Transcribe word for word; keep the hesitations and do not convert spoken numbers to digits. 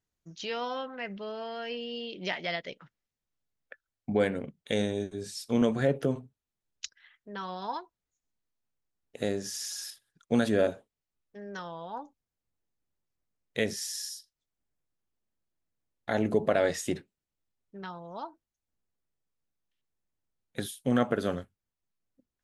Yo me voy, ya, ya la tengo. Bueno, es un objeto, No, es una ciudad, no, es algo para vestir, no, es una persona,